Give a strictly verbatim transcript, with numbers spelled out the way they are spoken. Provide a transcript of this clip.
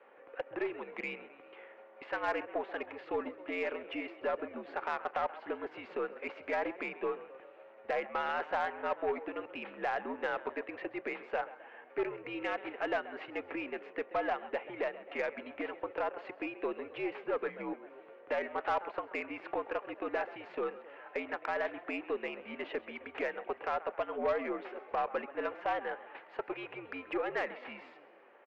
at Draymond Green. Isa nga rin po sa naging solid player ng G S W sa kakatapos lang na season ay si Gary Payton. Dahil maaasahan nga po ito ng team lalo na pagdating sa depensa. Pero hindi natin alam na sina Green at Steph pa lang dahilan kaya binigyan ng kontrata si Payton ng G S W. Dahil matapos ang ten days contract nito last season ay nakala ni Payton na hindi na siya bibigyan ng kontrata pa ng Warriors at babalik na lang sana sa pagiging video analysis.